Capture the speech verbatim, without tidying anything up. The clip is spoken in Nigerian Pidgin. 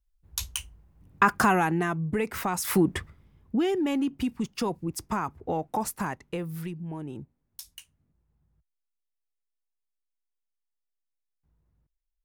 Akara na breakfast food wey many people chop with pap or custard every morning.